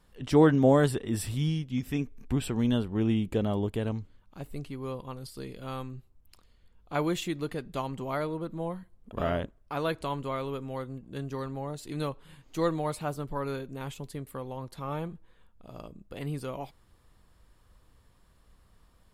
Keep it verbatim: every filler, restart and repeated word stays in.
Jordan Morris, is he, do you think Bruce Arena is really going to look at him? I think he will, honestly. Um, I wish he'd look at Dom Dwyer a little bit more. Right. Um, I like Dom Dwyer a little bit more than, than Jordan Morris, even though Jordan Morris has been part of the national team for a long time. Um, and he's a